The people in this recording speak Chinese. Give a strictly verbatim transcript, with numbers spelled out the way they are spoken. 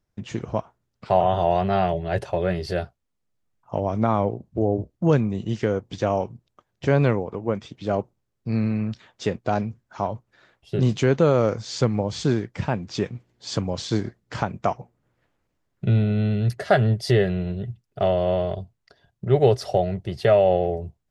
兴趣的话。好啊，好啊，那我们来讨论一下。好啊，那我问你一个比较 general 的问题，比较嗯简单。好，是，你觉得什么是看见，什么是看到？嗯，看见，呃，如果从比较